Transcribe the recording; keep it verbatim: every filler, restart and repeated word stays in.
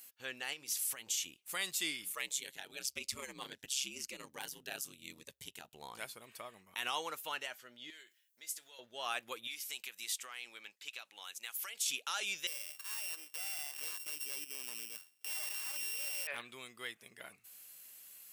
Her name is Frenchie. Frenchie. Frenchie, okay. We're going to speak to her in a moment, but she's going to razzle-dazzle you with a pickup line. That's what I'm talking about. And I want to find out from you, Mister Worldwide, what you think of the Australian women pickup lines. Now, Frenchie, are you there? I am there. Hey, Frenchie, how you doing, Mamita? Good, how are you? I'm doing great, thank God.